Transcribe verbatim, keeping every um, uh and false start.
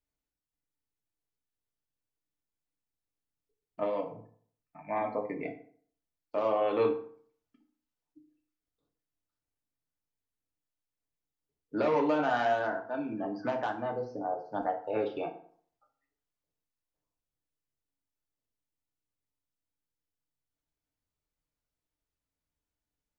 اه، ما اعتقد يعني. اه، لول. لا والله انا فاهم، انا سمعت عنها بس ما بس ما لعبتهاش يعني.